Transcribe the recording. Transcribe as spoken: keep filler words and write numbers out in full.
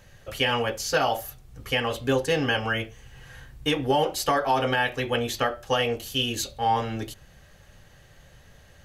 The piano itself, the piano's built-in memory, it won't start automatically when you start playing keys on the